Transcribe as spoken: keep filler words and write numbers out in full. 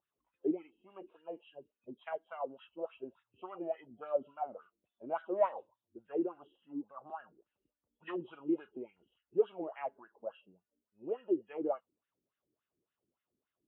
They want human connection and tactile instructions showing that it does matter. And that's the way. The data received by when. Here's the needed things. Here's a more accurate question. When does data